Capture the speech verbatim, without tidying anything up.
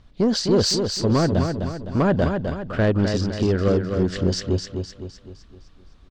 Yes, yes, yes, for murder, murder, cried Missus Gilroy breathlessly.